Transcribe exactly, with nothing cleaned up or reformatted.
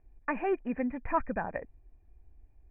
I hate even to talk about it.